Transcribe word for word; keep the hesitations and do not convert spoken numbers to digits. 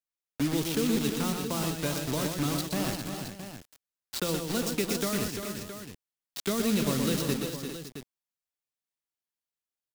We will show you the top five best large mouse pads. So let's get started. Starting of our list